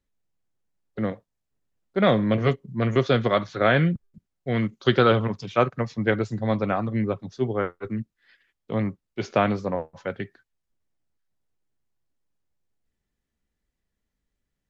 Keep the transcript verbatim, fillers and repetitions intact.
Genau. Genau, man wirft, man wirft einfach alles rein und drückt halt einfach auf den Startknopf und währenddessen kann man seine anderen Sachen zubereiten und bis dahin ist es dann auch fertig.